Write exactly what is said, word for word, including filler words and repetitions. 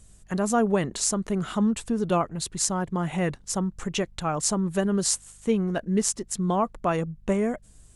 And as I went, something hummed through the darkness beside my head, some projectile, some venomous thing that missed its mark by a bare